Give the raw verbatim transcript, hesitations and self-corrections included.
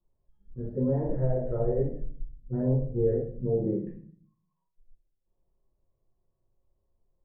The cement had tried when he moved it.